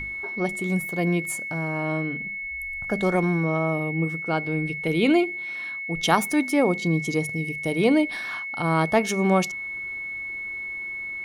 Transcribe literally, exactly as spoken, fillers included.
«Властелин страниц», в котором мы выкладываем викторины. Участвуйте, очень интересные викторины. Также вы можете